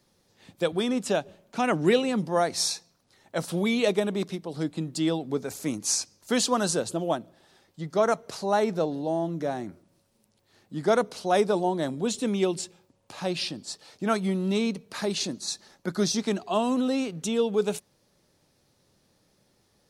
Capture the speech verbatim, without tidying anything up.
that we need to kind of really embrace if we are going to be people who can deal with offense. First one is this. Number one, you've got to play the long game. You've got to play the long game. Wisdom yields patience. You know, you need patience because you can only deal with offense